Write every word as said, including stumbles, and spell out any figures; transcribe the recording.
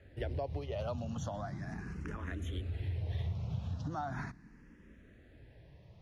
飲多杯嘢咯，冇乜所謂嘅，有閒錢咁啊。